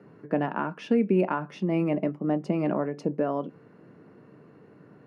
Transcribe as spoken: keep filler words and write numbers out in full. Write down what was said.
going to actually be actioning and implementing in order to build